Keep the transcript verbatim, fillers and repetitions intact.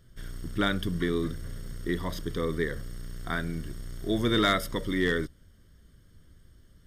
We plan to build a hospital there. And over the last couple of years,